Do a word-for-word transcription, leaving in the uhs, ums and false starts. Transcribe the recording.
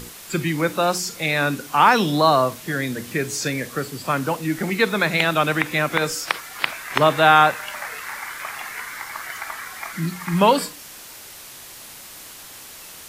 to be with us, and I love hearing the kids sing at Christmas time. Don't you? Can we give them a hand on every campus? Love that. Most